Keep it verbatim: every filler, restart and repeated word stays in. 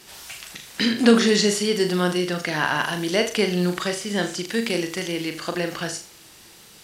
Donc j'essayais de demander donc à, à, à Milette qu'elle nous précise un petit peu quels étaient les, les problèmes principaux